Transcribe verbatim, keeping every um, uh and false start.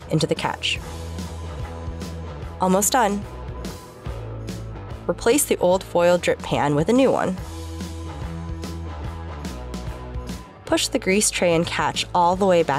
into the catch. Almost done. Replace the old foil drip pan with a new one. Push the grease tray and catch all the way back